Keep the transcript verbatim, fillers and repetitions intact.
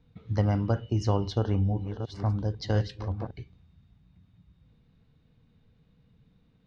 The member is also removed from the church property.